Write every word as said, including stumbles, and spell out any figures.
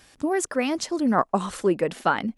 Nora's grandchildren are awfully good fun.